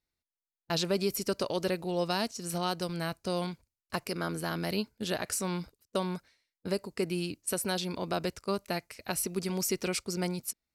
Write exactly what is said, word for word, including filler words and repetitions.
Až vedieť si toto odregulovať vzhľadom na to, aké mám zámery, že ak som v tom veku, kedy sa snažím o babetko, tak asi budem musieť trošku zmeniť